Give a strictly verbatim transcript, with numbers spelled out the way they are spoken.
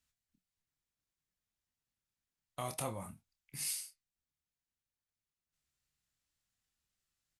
اه طبعا.